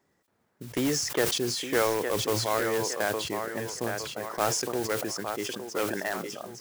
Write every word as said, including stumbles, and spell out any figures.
These sketches show a Bavaria statue influenced by classical representations of an Amazon.